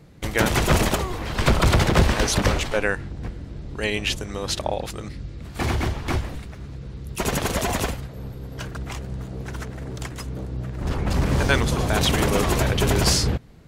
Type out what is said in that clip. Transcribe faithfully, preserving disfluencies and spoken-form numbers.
gun has much better range than most all of them. And then with the fast reload badges,